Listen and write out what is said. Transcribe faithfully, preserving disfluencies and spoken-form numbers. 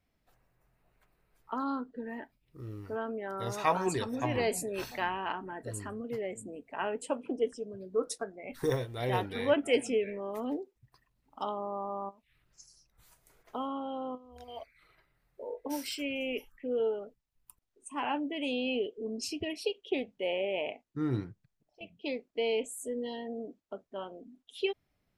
아, 그래. 음, 그냥 그러면 아 사물이야, 사물. 사물이라 했으니까 아 맞아 음, 사물이라 했으니까 아 첫 번째 질문을 놓쳤네. 난리 자, 두 났네. 번째 질문. 어, 어, 혹시 그 사람들이 음식을 시킬 때 음, 시킬 때 쓰는 어떤 키워드